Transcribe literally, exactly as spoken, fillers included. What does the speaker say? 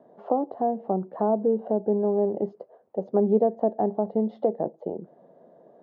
Vorteil von Kabelverbindungen ist, dass man jederzeit einfach den Stecker ziehen